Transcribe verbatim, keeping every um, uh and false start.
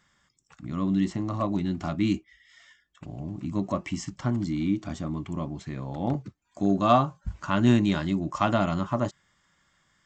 여러분들이 생각하고 있는 답이 어, 이것과 비슷한지 다시 한번 돌아보세요. 고가 가는이 아니고 가다라는 하다